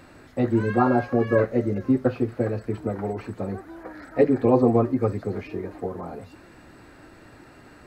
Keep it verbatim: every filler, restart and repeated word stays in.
egyéni bánásmóddal egyéni képességfejlesztést megvalósítani, egyúttal azonban igazi közösséget formálni.